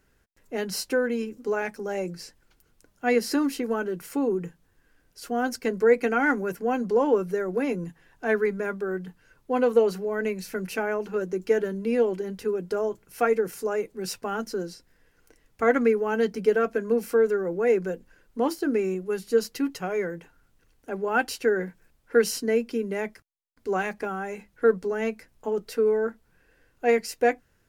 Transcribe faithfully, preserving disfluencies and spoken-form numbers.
and sturdy black legs. I assume she wanted food. Swans can break an arm with one blow of their wing, I remembered, one of those warnings from childhood that get annealed into adult fight-or-flight responses. Part of me wanted to get up and move further away, but most of me was just too tired. I watched her, her snaky neck, black eye, her blank hauteur. I expect